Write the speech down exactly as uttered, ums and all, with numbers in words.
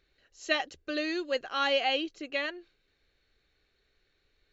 Set blue with I eight again.